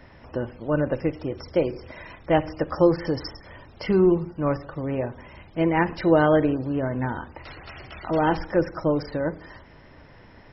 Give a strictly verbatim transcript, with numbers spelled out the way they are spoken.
the, one of the fiftieth states. That's the closest to North Korea. In actuality, we are not. Alaska's closer.